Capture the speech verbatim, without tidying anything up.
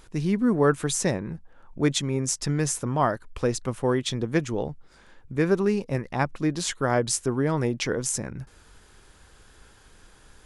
The Hebrew word for sin, which means to miss the mark placed before each individual, vividly and aptly describes the real nature of sin.